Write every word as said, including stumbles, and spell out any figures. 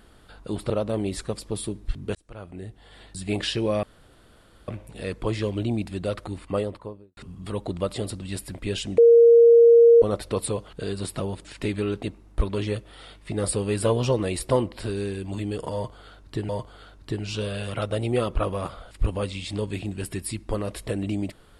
Rada Miejska w sposób bezprawny zwiększyła poziom, limit wydatków majątkowych w roku dwa tysiące dwudziestym pierwszym ponad to, co zostało w tej wieloletniej prognozie finansowej założone. I stąd mówimy o tym, o tym, że Rada nie miała prawa wprowadzić nowych inwestycji ponad ten limit,